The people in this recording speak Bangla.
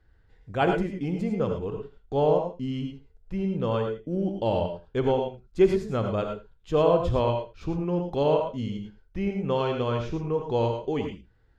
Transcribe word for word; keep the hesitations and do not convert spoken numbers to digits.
গাড়িটির ইঞ্জিন নম্বর ক ই তিন নয় উ অ এবং চেসিস নাম্বার চ ঝ শূন্য ক ই তিন নয় নয় শূন্য ক ওই।